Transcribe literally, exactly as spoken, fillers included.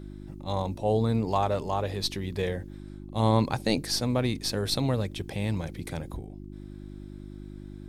Um, Poland, a lot of lot of history there. Um, I think somebody or somewhere like Japan might be kind of cool.